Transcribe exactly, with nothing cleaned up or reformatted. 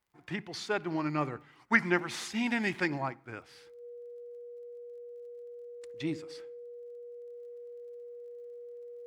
The people said to one another, "We've never seen anything like this." Jesus